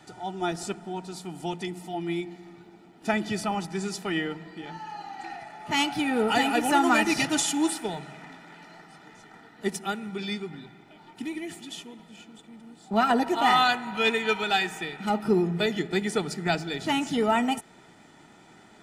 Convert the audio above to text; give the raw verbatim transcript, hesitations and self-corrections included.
To all my supporters for voting for me, thank you so much. This is for you. Yeah. Thank you. Thank I, you I so much. I want to know where they get the shoes from. It's unbelievable. Can you, can you just show the shoes? Can you do this? Wow, look at that. Unbelievable, I say. How cool. Thank you. Thank you so much. Congratulations. Thank you. Our next